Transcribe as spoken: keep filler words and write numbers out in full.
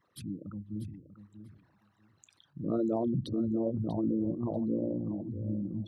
ما لعنة الله على أعدائنا